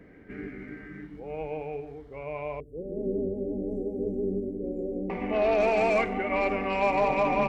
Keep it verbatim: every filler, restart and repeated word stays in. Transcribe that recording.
Voga, voga,